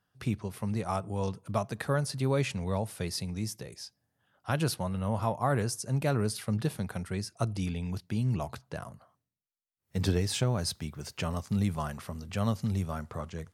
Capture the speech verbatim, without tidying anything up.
people from the art world about the current situation we're all facing these days. I just want to know how artists and gallerists from different countries are dealing with being locked down. In today's show, I speak with Jonathan Levine from the Jonathan Levine Project